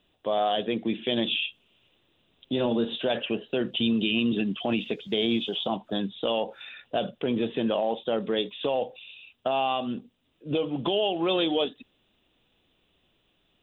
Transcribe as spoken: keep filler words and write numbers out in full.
Uh, I think we finish, you know, this stretch with thirteen games in twenty-six days or something. So that brings us into All-Star break. So um, the goal really was